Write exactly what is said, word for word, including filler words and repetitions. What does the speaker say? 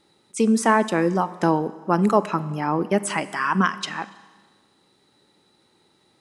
尖沙咀樂道搵個朋友一齊打麻雀